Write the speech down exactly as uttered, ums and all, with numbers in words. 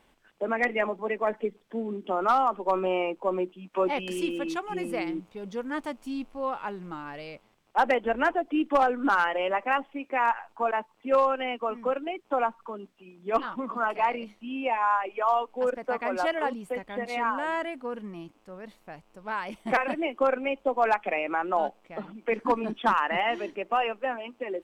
Poi magari diamo pure qualche spunto, no? Come, come tipo eh, di... Sì, facciamo di... un esempio. Giornata tipo al mare. Vabbè, giornata tipo al mare, la classica colazione col mm. cornetto la sconsiglio. Ah, okay. Magari sia yogurt. Aspetta, cancello la, la lista, cancellare cornetto, perfetto, vai. Carne, cornetto con la crema, no, okay. Per cominciare, eh, perché poi ovviamente le